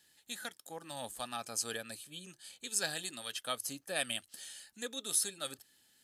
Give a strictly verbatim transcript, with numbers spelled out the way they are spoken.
і хардкорного фаната «Зоряних війн», і взагалі новачка в цій темі. Не буду сильно від...